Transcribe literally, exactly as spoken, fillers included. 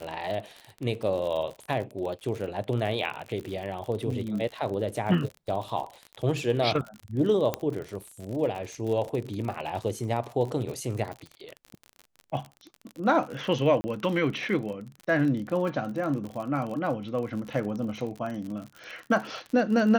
来那个泰国，就是来东南亚这边，然后就是因为泰国的价格比较好，同时呢，娱乐或者是服务来说，会比马来和新加坡更有性价比。哦，那说实话我都没有去过，但是你跟我讲这样子的话，那我那我知道为什么泰国这么受欢迎了。那那那那